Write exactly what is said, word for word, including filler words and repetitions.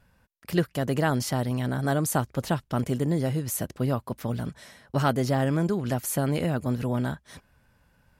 kluckade grannkärringarna när de satt på trappan till det nya huset på Jakobfollen och hade Järmund Olafsen i ögonvrårna